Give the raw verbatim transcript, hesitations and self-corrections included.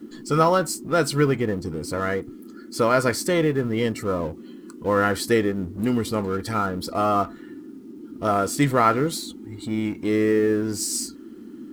So now let's let's really get into this, all right? So as I stated in the intro, or I've stated numerous number of times, uh, uh, Steve Rogers, he is